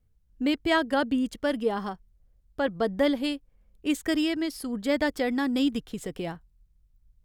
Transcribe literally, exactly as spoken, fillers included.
में भ्यागा बीच पर गेआ हा पर बद्दल हे इस करियै में सूरजै दा चढ़ना नेईं दिक्खी सकेआ।